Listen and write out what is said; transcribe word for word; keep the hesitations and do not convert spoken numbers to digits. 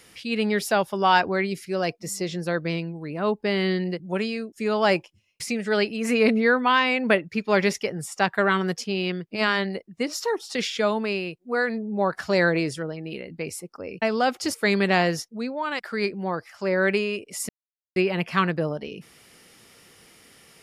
repeating yourself a lot? Where do you feel like decisions are being reopened? What do you feel like seems really easy in your mind, but people are just getting stuck around on the team? And this starts to show me where more clarity is really needed, basically. I love to frame it as we want to create more clarity and accountability.